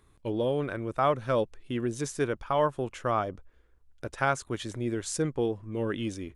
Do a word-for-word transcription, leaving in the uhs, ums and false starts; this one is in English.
Alone and without help, he resisted a powerful tribe, a task which is neither simple nor easy.